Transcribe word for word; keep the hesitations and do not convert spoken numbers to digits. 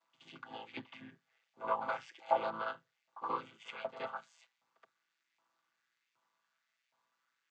figure vêtue, leur masque à la main, cause sur la terrasse.